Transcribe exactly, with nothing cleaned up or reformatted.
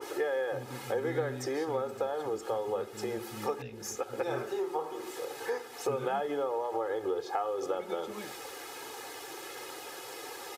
Yeah, yeah. I think our team last time was called what? Team Fucking Suck. Yeah, Team Fucking Suck. So now you know a lot more English. How has that been?